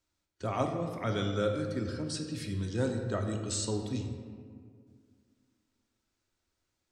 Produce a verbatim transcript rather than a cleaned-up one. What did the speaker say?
تعرف على اللاءات الخمسة في مجال التعليق الصوتي.